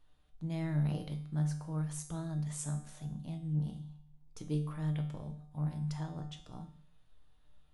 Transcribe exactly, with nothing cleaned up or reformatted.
Narrated must correspond to something in me to be credible or intelligible.